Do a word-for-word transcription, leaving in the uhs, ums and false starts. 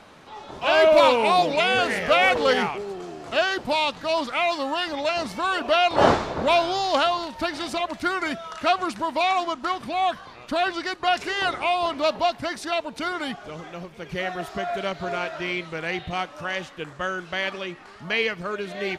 A-Pac, oh, lands badly. A-Pac goes out of the ring and lands very badly. Raul takes this opportunity, covers Bravado, but Bill Clark tries to get back in. Oh, and Buck takes the opportunity. Don't know if the cameras picked it up or not, Dean, but A-Pac crashed and burned badly. May have hurt his knee.